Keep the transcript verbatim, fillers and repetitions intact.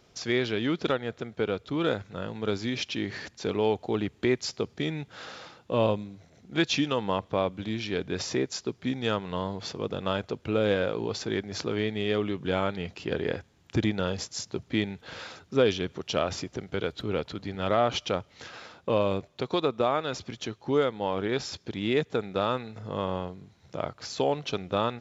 sveže jutranje temperature, ne, v mraziščih celo okoli pet stopinj, um, večinoma pa bližje deset stopinjam, no, seveda najtopleje v osrednji Sloveniji je v Ljubljani, kjer je trinajst stopinj, zdaj že počasi temperatura tudi narašča. Uh, tako da danes pričakujemo res prijeten dan, uh, tak sončen dan.